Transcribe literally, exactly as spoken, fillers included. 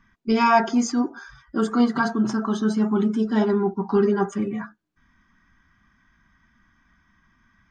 Badakizu Eusko Ikaskuntzako soziopolitika eremuko koordinatzailea.